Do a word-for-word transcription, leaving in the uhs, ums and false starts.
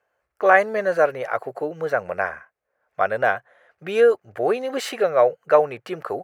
client मेनेजारनि आखुखौ मोजां मोना, मानोना बियो बयनिबो सिगाङाव गावनि टीमखौ